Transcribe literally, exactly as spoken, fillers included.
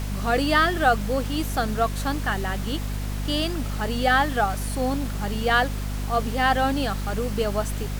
घडियाल र गोही संरक्षणका लागि केन घरियाल र सोन घरियाल अभयारण्यहरू व्यवस्थित